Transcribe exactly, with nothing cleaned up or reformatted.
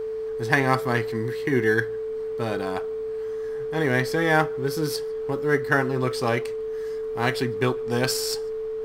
is hang off my computer. But, uh, anyway, so yeah, this is what the rig currently looks like. I actually built this